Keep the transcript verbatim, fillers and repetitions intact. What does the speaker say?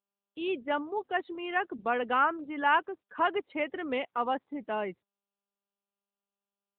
ई जम्मू कश्मीरक बडगाम जिलाक खग क्षेत्रमे अवस्थित अछि।